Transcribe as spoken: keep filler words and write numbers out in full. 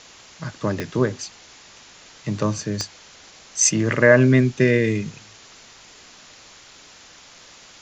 actual de tu ex. Entonces, si realmente